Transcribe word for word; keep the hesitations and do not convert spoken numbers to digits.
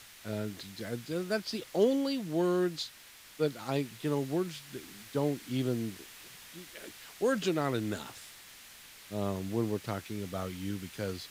Uh, that's the only words that I, you know, words don't even, words are not enough um, when we're talking about you because